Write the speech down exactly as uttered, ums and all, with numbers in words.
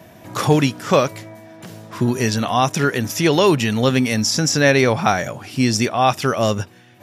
Cody Cook, who is an author and theologian living in Cincinnati, Ohio. He is the author of